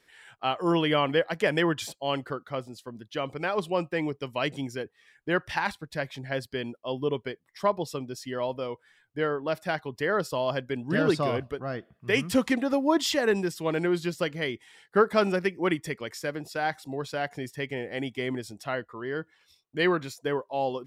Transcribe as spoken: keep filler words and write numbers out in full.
uh, early on. They, again, they were just on Kirk Cousins from the jump. And that was one thing with the Vikings, that their pass protection has been a little bit troublesome this year, although their left tackle Darrisaw had been really Darrisaw, good, but right. mm-hmm. they took him to the woodshed in this one. And it was just like, hey, Kirk Cousins, I think, what did he take, like seven sacks, more sacks than he's taken in any game in his entire career. They were just, they were all,